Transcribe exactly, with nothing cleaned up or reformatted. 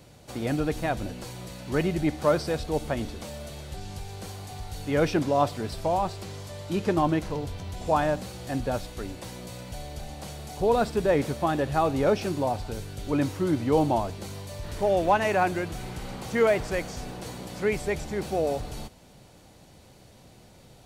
the end of the cabinet, ready to be processed or painted. The Ocean Blaster is fast, economical, quiet and dust-free. Call us today to find out how the Ocean Blaster will improve your margin. Call one eight hundred, two eight six, three six two four